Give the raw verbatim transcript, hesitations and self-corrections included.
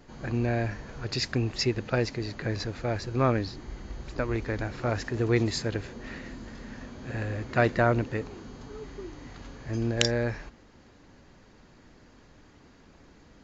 and uh, I just couldn't see the place because it's going so fast. At the moment it's, it's not really going that fast because the wind is sort of uh, died down a bit, and uh,